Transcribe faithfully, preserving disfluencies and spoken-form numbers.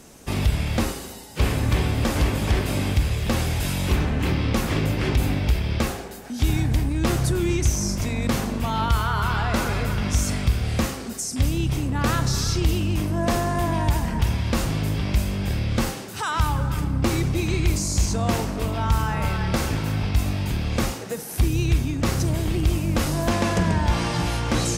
The fear you deliver.